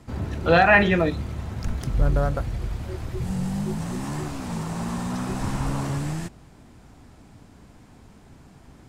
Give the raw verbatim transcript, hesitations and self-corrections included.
വേറെ അടിക്കണോ? വേണ്ട വേണ്ട.